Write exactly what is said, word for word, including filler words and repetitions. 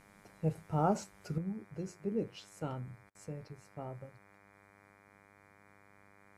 "Have passed through this village, son," said his father.